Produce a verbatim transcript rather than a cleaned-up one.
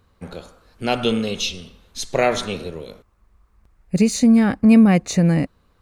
на Донеччині. Справжній герой. Рішення Німеччини